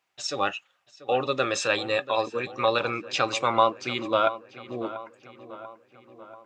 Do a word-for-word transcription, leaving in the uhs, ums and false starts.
var. Orada da mesela yine algoritmaların çalışma mantığıyla bu